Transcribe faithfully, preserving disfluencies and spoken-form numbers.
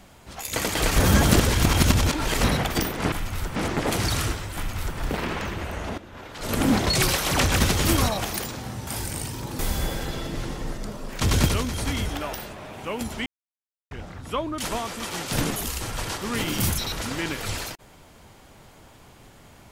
Zone C lost. Zone B. Zone advantage in three minutes.